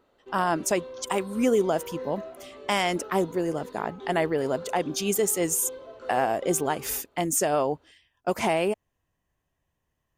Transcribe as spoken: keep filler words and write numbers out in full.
Um, so I, I really love people, and I really love God, and I really love, I mean, Jesus is, uh, is life. And so, okay.